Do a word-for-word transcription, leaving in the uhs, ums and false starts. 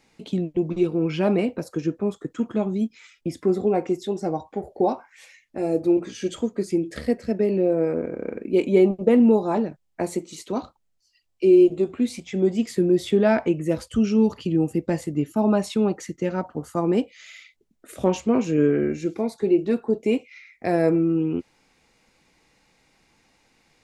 qu'ils n'oublieront jamais, parce que je pense que toute leur vie, ils se poseront la question de savoir pourquoi. Euh, donc, je trouve que c'est une très, très belle... Il euh, y, y a une belle morale à cette histoire. Et de plus, si tu me dis que ce monsieur-là exerce toujours, qu'ils lui ont fait passer des formations, et cetera, pour le former, franchement, je, je pense que les deux côtés... euh,